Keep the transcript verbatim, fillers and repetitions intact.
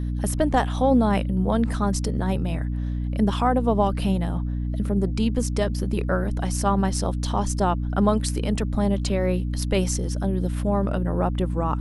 I spent that whole night in one constant nightmare, in the heart of a volcano, and from the deepest depths of the earth I saw myself tossed up amongst the interplanetary spaces under the form of an eruptive rock.